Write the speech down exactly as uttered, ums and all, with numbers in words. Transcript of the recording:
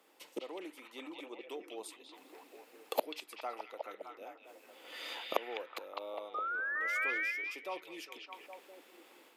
ролики, где люди вот до-после. Хочется так же, как они, да? Вот. Что еще? Читал книжки.